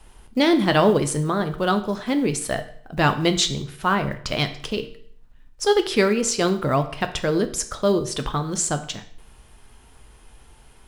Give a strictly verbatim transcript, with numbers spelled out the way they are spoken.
Nan had always in mind what Uncle Henry said about mentioning fire to Aunt Kate, so the curious young girl kept her lips closed upon the subject.